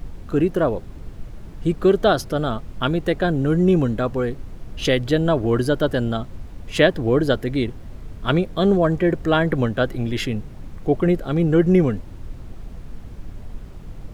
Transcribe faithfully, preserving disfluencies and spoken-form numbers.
करीत रावप. ही करता आसतना आमी तेका नडणी म्हणटा पळय, शेत जेन्ना व्हड जाता तेन्ना, शेत व्हड जातकीर, आमी अनवॉण्टेड प्लांट म्हणटात इंग्लिशींत, कोंकणींत आमी नडणी म्हण